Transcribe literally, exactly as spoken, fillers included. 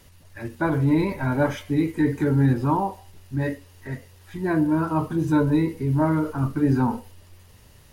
Elle parvient à racheter quelques maisons mais est finalement emprisonnée et meurt en prison.